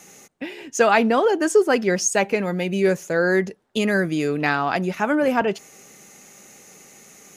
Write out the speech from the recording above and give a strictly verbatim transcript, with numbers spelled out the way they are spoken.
So I know that this is like your second or maybe your third interview now, and you haven't really had a